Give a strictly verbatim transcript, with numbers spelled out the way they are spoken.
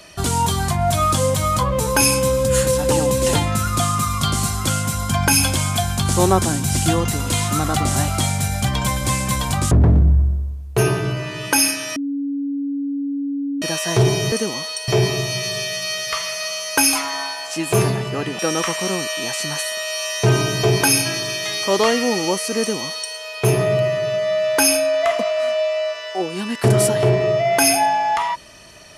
そなたに付き合うては暇などない。ください。それでは静かな夜は人の心を癒します。課題をお忘れでは。おやめください。